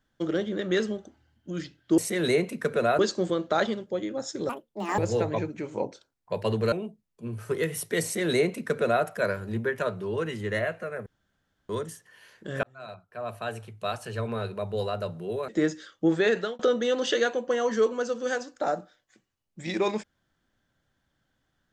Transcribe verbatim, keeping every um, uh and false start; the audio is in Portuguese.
grande, né? Mesmo os dois. Excelente campeonato. Dois com vantagem, não pode vacilar. Classificar no jogo de volta. Copa do Brasil. Um excelente campeonato, cara. Libertadores, direta, né? Libertadores. É. Cada, cada fase que passa já é uma, uma bolada boa. Com certeza. O Verdão também eu não cheguei a acompanhar o jogo, mas eu vi o resultado. Virou no